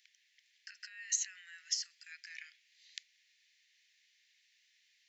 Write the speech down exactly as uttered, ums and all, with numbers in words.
Какая самая высокая гора?